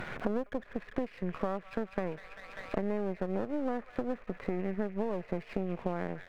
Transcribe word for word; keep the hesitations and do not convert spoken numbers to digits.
A look of suspicion crossed her face, and there was a little less solicitude in her voice as she inquired,